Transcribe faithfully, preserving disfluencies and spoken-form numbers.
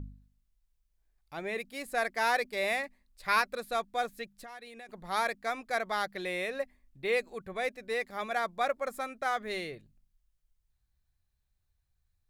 अमेरिकी सरकारकेँ छात्रसभ पर शिक्षा ऋणक भार कम करबाक लेल डेग उठबैत देखि हमरा बड़ प्रसन्नता भेल।